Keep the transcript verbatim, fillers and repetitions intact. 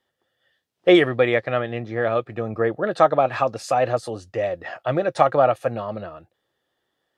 Hey everybody, Economic Ninja here. I hope you're doing great. We're going to talk about how the side hustle is dead. I'm going to talk about a phenomenon.